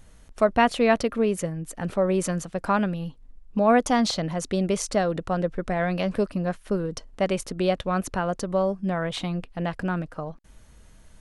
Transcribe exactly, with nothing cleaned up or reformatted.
For patriotic reasons and for reasons of economy, more attention has been bestowed upon the preparing and cooking of food that is to be at once palatable, nourishing, and economical.